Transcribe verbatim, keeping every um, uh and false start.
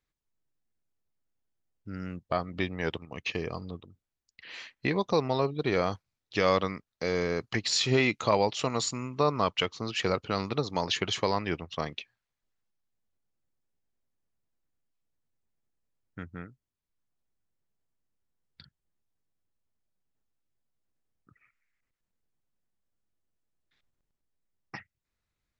Hmm, ben bilmiyordum. Okey, anladım. İyi bakalım, olabilir ya. Yarın e, peki şey kahvaltı sonrasında ne yapacaksınız? Bir şeyler planladınız mı? Alışveriş falan diyordun sanki. Hı hı.